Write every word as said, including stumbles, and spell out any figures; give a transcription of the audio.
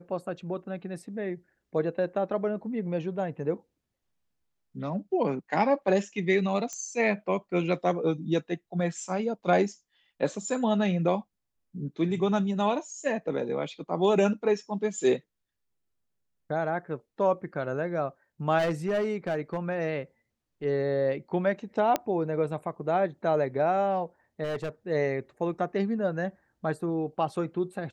posso estar te botando aqui nesse meio. Pode até estar trabalhando comigo, me ajudar, entendeu? Não, pô, o cara parece que veio na hora certa, ó, porque eu já tava, eu ia ter que começar a ir atrás essa semana ainda, ó. Tu ligou na minha na hora certa, velho. Eu acho que eu tava orando pra isso acontecer. Caraca, top, cara, legal. Mas e aí, cara, e como é, é, como é que tá, pô, o negócio na faculdade? Tá legal? É, já, é, tu falou que tá terminando, né? Mas tu passou em tudo certinho?